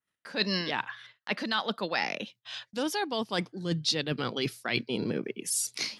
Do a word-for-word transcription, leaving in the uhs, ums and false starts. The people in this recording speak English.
couldn't, yeah. I could not look away. Those are both like legitimately frightening movies.